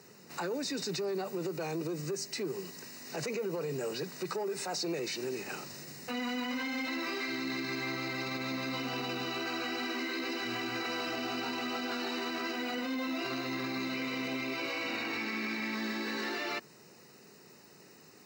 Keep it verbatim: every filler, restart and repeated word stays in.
I always used to join up with a band with this tune. I think everybody knows it. We call it Fascination, anyhow.